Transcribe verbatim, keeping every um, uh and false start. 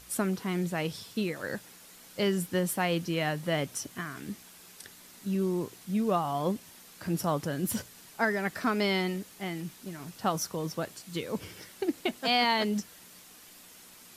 sometimes I hear is this idea that um, you you all consultants are going to come in and, you know, tell schools what to do. And